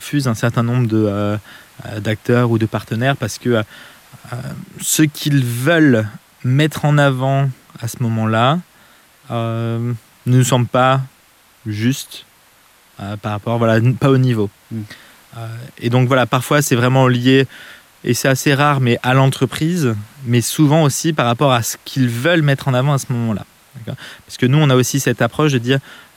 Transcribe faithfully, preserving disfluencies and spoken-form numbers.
refuse un certain nombre de, euh, d'acteurs ou de partenaires parce que euh, ce qu'ils veulent mettre en avant à ce moment-là euh, ne nous semble pas juste euh, par rapport, voilà, pas au niveau. Mmh. Euh, et donc voilà, parfois c'est vraiment lié, et c'est assez rare, mais à l'entreprise, mais souvent aussi par rapport à ce qu'ils veulent mettre en avant à ce moment-là. D'accord ? Parce que nous, on a aussi cette approche de dire